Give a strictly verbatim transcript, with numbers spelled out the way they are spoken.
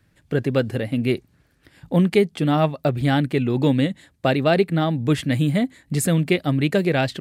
प्रतिबद्ध रहेंगे। उनके चुनाव अभियान के लोगों में पारिवारिक नाम बुश नहीं है, जिसे उनके अमेरिका के राष्ट्र